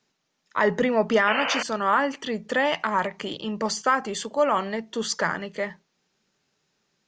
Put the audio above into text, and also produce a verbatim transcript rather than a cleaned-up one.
Al primo piano ci sono altri tre archi impostati su colonne tuscaniche.